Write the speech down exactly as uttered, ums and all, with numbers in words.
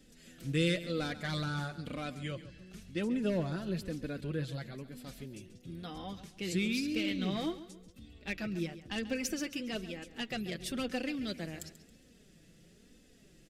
de la Cala Ràdio. Déu-n'hi-do, eh, les temperatures, la calor que fa Fini. No, que dius sí? que no? Ha canviat. Perquè estàs aquí engaviat. Ha canviat. Surt al carrer i ho notaràs.